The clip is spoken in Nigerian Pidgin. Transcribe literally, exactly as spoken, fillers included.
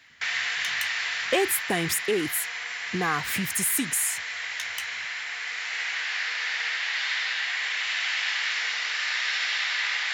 eight times eight na fifty-six.